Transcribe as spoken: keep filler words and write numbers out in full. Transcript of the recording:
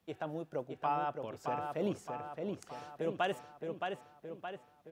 Y está muy preocupada, está muy preocupada por ser feliz, ser feliz, pero parece, pero parece, pero parece.